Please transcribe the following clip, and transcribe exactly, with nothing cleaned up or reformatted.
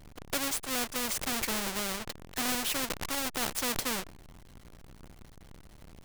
It is the loveliest country in the world, and I am sure that Paul thought so too.